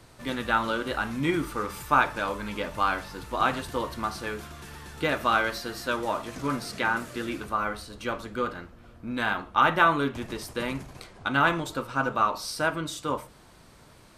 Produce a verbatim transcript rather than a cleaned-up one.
gonna download it. I knew for a fact that I was gonna get viruses, but I just thought to myself, get viruses, so what? Just run a scan, delete the viruses, jobs are good. And no, I downloaded this thing, and I must have had about seven stuff